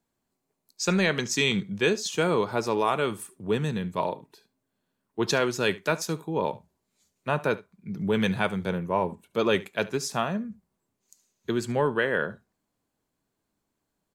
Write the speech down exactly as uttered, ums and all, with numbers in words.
something I've been seeing, this show has a lot of women involved, which I was like, that's so cool. Not that women haven't been involved, but like at this time, it was more rare.